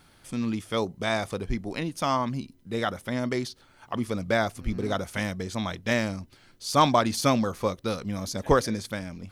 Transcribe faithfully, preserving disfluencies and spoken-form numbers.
Definitely felt bad for the people. Anytime he they got a fan base, I be feeling bad for people. Mm-hmm. They got a fan base. I'm like, damn, somebody somewhere fucked up. You know what I'm saying? Of course, in his family.